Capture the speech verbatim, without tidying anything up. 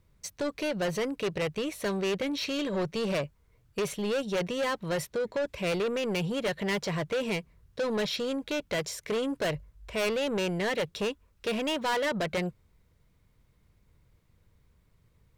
वस्तु के वजन के प्रति संवेदनशील होती है, इसलिए यदि आप वस्तु को थैले में नहीं रखना चाहते हैं, तो मशीन के टच स्क्रीन पर थैले में न रखें कहने वाला बटन